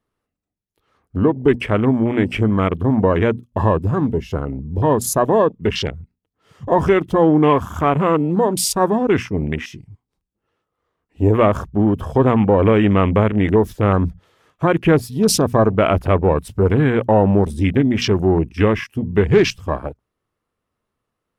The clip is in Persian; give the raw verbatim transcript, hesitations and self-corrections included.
لب کلام اونه که مردم باید آدم بشن، با سواد بشن. آخر تا اونا خرن مام سوارشون میشیم. یه وقت بود خودم بالای منبر میگفتم هر کس یه سفر به عتبات بره آمرزیده میشه و جاش تو بهشت خواهد.